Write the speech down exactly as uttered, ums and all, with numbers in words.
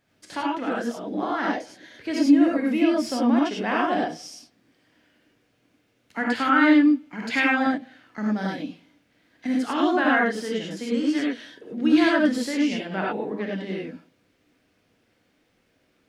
talked about this a lot because we knew it revealed so much about us. Our time, our talent, our money. And it's all about our decisions. See, these are, we have a decision about what we're going to do.